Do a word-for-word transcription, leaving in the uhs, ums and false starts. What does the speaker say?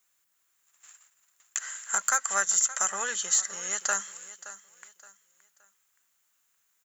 а как вводить пароль если это